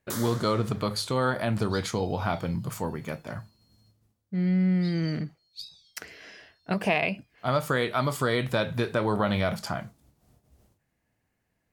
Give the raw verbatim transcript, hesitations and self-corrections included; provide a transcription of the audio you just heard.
we'll go to the bookstore and the ritual will happen before we get there. Mm. Okay. I'm afraid I'm afraid that, that that we're running out of time.